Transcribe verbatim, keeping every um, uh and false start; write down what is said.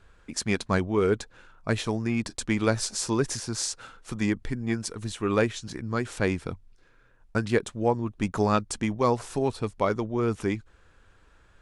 Takes me at my word, I shall need to be less solicitous for the opinions of his relations in my favour, and yet one would be glad to be well thought of by the worthy.